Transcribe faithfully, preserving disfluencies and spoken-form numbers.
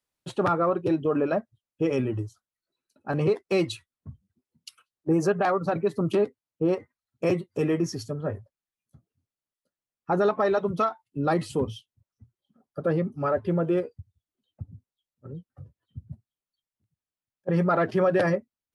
पृष्ठभागावर केल जोडलेला आहे हे एलईडी आणि हे एज लेझर डायोड सारखेच तुमचे हे एज एलईडी सिस्टम्स आहेत. हा झाला पहिला तुमचा लाईट सोर्स. आता हे मराठीमध्ये तर हे मराठीमध्ये आहे.